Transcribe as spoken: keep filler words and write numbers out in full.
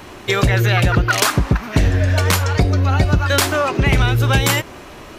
ये वो कैसे आएगा बताओ। दोस्तों अपने हिमांशु भाई हैं।